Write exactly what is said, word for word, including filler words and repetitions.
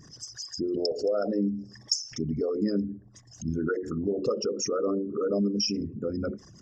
Do a little flattening. Good to go again. These are great for little touch-ups right on right on the machine. Don't even have to